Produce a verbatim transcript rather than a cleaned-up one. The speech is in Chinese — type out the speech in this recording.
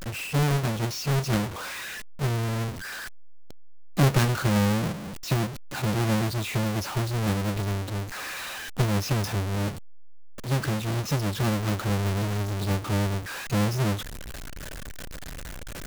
不需要感觉修剪，嗯，一般可能就很多人都是去那个超市买的比较多，那种现成的，就感觉自己做的话，可能难度还是比较高的，可能是